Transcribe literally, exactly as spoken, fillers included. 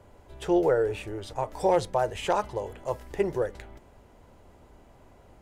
Tool wear issues are caused by the shock load of pin brake.